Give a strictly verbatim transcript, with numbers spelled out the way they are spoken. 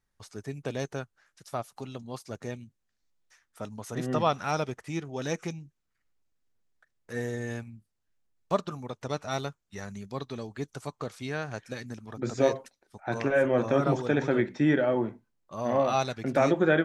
وصلتين ثلاثة، تدفع في كل مواصلة كام. فالمصاريف امم. طبعا أعلى بكتير، ولكن آم، برضو المرتبات أعلى. يعني برضو لو جيت تفكر فيها هتلاقي إن المرتبات بالظبط. في القا- هتلاقي في المرتبات القاهرة مختلفة والمدن بكتير قوي. اه اه، أعلى انت بكتير. عندكم تقريبا